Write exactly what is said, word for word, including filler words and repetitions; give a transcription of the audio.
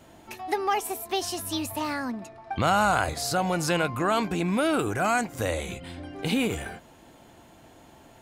The more suspicious you sound. My, someone's in a grumpy mood, aren't they? Here.